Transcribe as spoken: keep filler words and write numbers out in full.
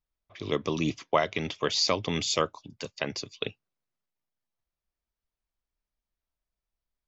Popular belief wagons were seldom circled defensively.